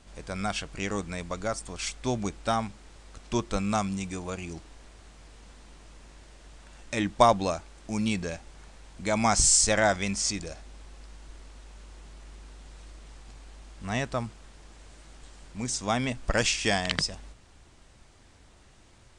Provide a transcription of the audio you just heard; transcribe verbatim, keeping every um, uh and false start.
Это наше природное богатство, что бы там кто-то нам не говорил. El Pueblo Unido jamás será vencido. На этом мы с вами прощаемся.